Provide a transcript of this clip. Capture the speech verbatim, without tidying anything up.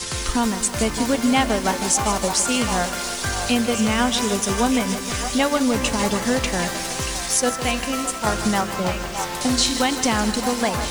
promised that he would never let his father see her, and that now she was a woman, no one would try to hurt her. So Thakin's heart melted, and she went down to the lake